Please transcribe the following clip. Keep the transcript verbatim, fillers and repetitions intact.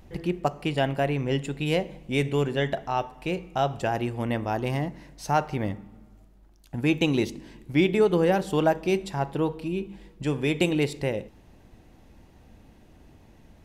की पक्की जानकारी मिल चुकी है। ये दो रिजल्ट आपके अब जारी होने वाले हैं। साथ ही में वेटिंग लिस्ट, वीडियो दो हज़ार सोलह के छात्रों की जो वेटिंग लिस्ट है